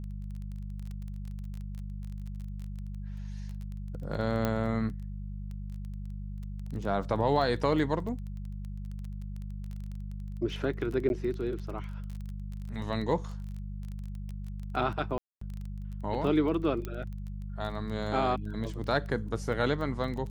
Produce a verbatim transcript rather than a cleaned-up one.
أم... مش عارف. طب هو ايطالي برضو؟ مش فاكر ده جنسيته ايه بصراحة. فان جوخ؟ اه هو ايطالي برضو ولا؟ انا م... آه. مش متأكد بس غالبا فان جوخ.